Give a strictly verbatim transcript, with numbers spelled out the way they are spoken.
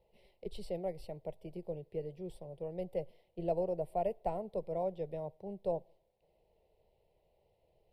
e ci sembra che siamo partiti con il piede giusto. Naturalmente il lavoro da fare è tanto, però oggi abbiamo appunto